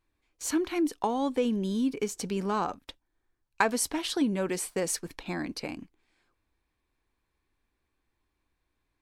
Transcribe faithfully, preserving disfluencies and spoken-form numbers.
Sometimes all they need is to be loved. I've especially noticed this with parenting.